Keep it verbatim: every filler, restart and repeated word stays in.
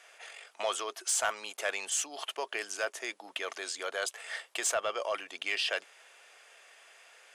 مازوت سمی‌ترین سوخت با غلظت گوگرد زیاد است که سبب آلودگی شدید